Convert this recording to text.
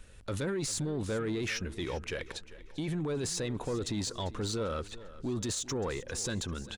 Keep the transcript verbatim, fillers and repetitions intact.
A very small variation of the object, even where the same qualities are preserved, will destroy a sentiment.